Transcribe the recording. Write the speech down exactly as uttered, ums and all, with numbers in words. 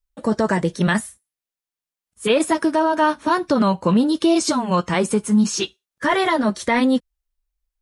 ことができます。制作側がファンとのコミュニケーションを大切にし、彼らの期待に